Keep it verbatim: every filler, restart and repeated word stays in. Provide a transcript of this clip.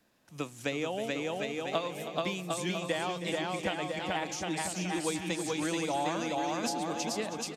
the veil, the veil, veil of, of being of zoomed out, and you kind of actually see the way things really are. This is what you get.